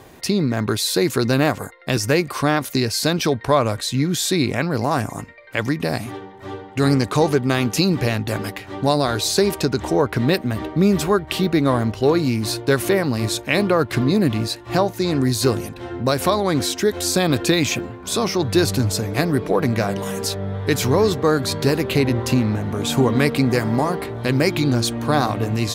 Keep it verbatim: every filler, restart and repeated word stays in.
team members safer than ever as they craft the essential products you see and rely on every day. During the COVID nineteen pandemic, while our safe-to-the-core commitment means we're keeping our employees, their families, and our communities healthy and resilient by following strict sanitation, social distancing, and reporting guidelines, it's Roseburg's dedicated team members who are making their mark and making us proud in these